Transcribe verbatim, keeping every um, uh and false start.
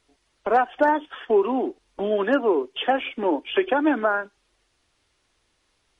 رفته است فرو گونه و چشم و شکم من.